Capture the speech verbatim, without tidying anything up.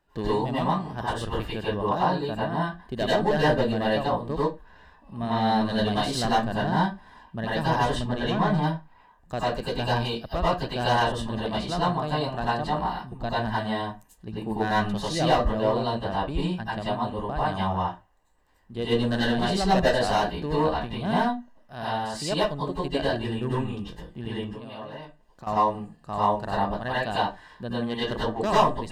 Itu memang harus berpikir dua kali karena tidak mudah bagi mereka untuk menerima Islam karena mereka harus menerimanya. Ketika apa ketika harus menerima Islam maka yang terancam bukan hanya lingkungan sosial pergaulan tetapi ancaman berupa nyawa. Jadi menerima Islam pada saat itu artinya uh, siap untuk tidak dilindungi, gitu, dilindungi oleh kaum kaum kerabat mereka dan menjadi terbuka untuk